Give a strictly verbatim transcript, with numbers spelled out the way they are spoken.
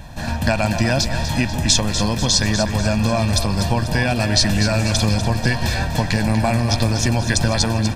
garantías y, y sobre todo pues seguir apoyando a nuestro deporte, a la visibilidad de nuestro deporte, porque no en vano nosotros decimos que este va a ser un